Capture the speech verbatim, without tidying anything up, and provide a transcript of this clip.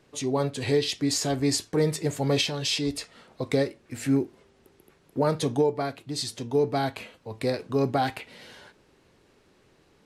you want to H P service print information sheet. Okay, if you want to go back, this is to go back. Okay, go back.